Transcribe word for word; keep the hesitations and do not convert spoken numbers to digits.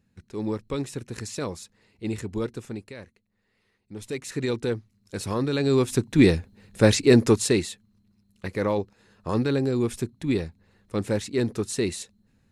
om oor Pinkster te gesels en die geboorte van die kerk. En ons teksgedeelte is Handelinge hoofstuk twee, vers een tot ses. Ek herhaal, Handelinge hoofstuk twee, van vers een tot ses.